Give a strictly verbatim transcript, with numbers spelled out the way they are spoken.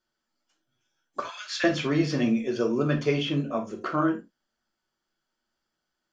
Common sense reasoning is a limitation of the current